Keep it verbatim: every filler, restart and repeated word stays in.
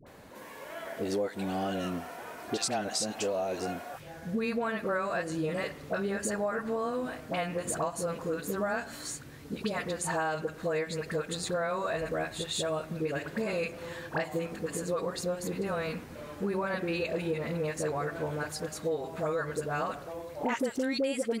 is working on and just kind of centralizing. We want to grow as a unit of U S A Water Polo, and this also includes the refs. You can't just have the players and the coaches grow and the refs just show up and be like, okay, I think that this is what we're supposed to be doing. We want to be a unit in U S A Water Polo, and that's what this whole program is about. After three days of